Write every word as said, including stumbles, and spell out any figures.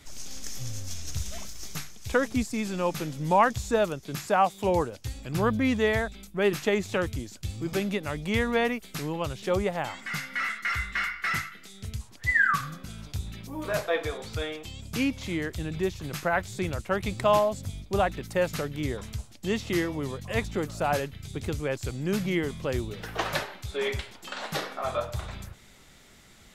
Turkey season opens March seventh in South Florida, and we'll be there ready to chase turkeys. We've been getting our gear ready, and we want to show you how. Ooh, that baby will sing. Each year, in addition to practicing our turkey calls, we like to test our gear. This year, we were extra excited because we had some new gear to play with. See, kind of a